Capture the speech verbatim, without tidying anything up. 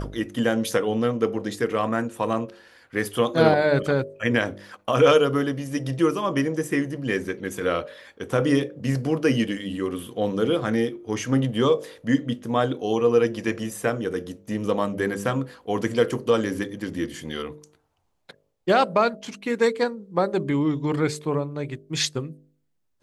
çok etkilenmişler. Onların da burada işte ramen falan restoranları Ha, var. evet evet. Aynen. Ara ara böyle biz de gidiyoruz ama benim de sevdiğim lezzet mesela. E, tabii biz burada yeri- yiyoruz onları. Hani hoşuma gidiyor. Büyük bir ihtimal oralara gidebilsem ya da gittiğim zaman denesem oradakiler çok daha lezzetlidir diye düşünüyorum. Ya ben Türkiye'deyken ben de bir Uygur restoranına gitmiştim.